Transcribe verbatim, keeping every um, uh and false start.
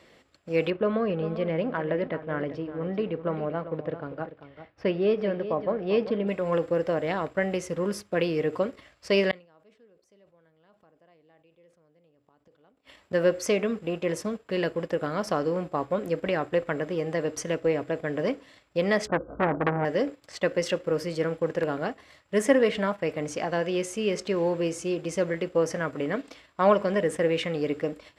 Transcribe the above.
A diploma in engineering அல்லது technology only diploma தான் கொடுத்திருக்காங்க. ஸோ ஏஜ் வந்து பார்ப்போம். ஏஜ் லிமிட் உங்களுக்கு பொறுத்தவரையா அப்ரெண்டிஸ் ரூல்ஸ் படி இருக்கும். ஸோ இதில் நீங்கள் அஃபிஷியல் வெப்சைட்டில் போனாங்களா ஃபர்தராக எல்லா டீட்டெயில்ஸும் வந்து நீங்கள் பார்த்துக்கலாம். இந்த வெப்சைட்டும் டீட்டெயில்ஸும் கீழே கொடுத்துருக்காங்க. ஸோ அதுவும் பார்ப்போம். எப்படி அப்ளை பண்ணுறது, எந்த வெப்சைட்டில் போய் அப்ளை பண்ணுறது, என்ன ஸ்டெப் அப்படிங்கிறது ஸ்டெப் பை ஸ்டெப் ப்ரொசீஜரும் கொடுத்துருக்காங்க. ரிசர்வேஷன் ஆஃப் வேகன்சி, அதாவது SC ST OBC disability person அப்படின்னா அவங்களுக்கு வந்து ரிசர்வேஷன் இருக்குது.